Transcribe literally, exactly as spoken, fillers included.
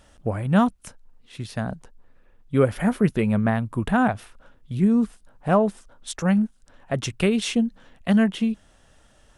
"Why not?" she said. "You have everything a man could have. Youth, health, strength, education, energy."